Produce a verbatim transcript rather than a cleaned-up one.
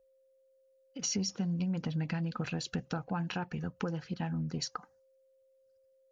Existen límites mecánicos respecto a cuán rápido puede girar un disco.